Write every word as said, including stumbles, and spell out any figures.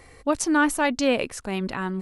"What a nice idea!" exclaimed Anne.